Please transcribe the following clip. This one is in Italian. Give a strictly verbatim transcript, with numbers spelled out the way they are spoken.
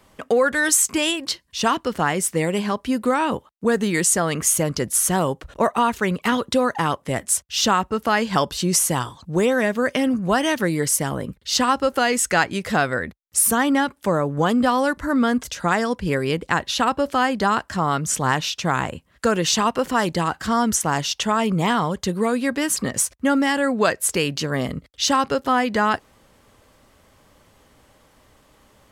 Order stage? Shopify's there to help you grow. Whether you're selling scented soap or offering outdoor outfits, Shopify helps you sell. Wherever and whatever you're selling, Shopify's got you covered. Sign up for a one dollar per month trial period at shopify.com slash try. Go to shopify.com slash try now to grow your business, no matter what stage you're in. Shopify.